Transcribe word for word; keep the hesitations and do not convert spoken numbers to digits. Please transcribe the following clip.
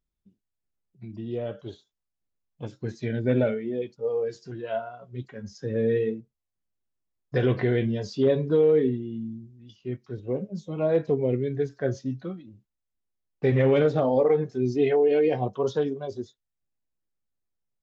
Un día, pues las cuestiones de la vida y todo esto ya me cansé de, de lo que venía haciendo y dije, pues bueno, es hora de tomarme un descansito y tenía buenos ahorros, entonces dije, voy a viajar por seis meses.